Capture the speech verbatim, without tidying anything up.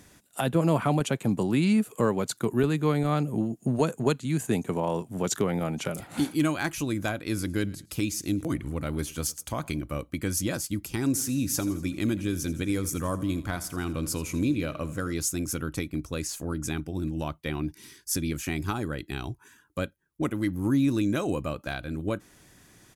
I don't know how much I can believe or what's go- really going on. What what do you think of all of what's going on in China? You know, actually, that is a good case in point of what I was just talking about. Because, yes, you can see some of the images and videos that are being passed around on social media of various things that are taking place, for example, in the lockdown city of Shanghai right now. But what do we really know about that? And what